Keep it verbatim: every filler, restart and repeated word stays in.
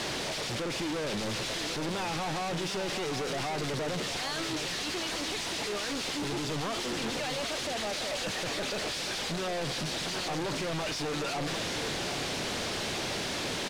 You've got to keep going though. Doesn't matter how hard you shake it, is it the harder the better? Um, you can even tricks if you want. You can do some what? You got any cocktail bar tricks? No, I'm lucky I'm actually... I'm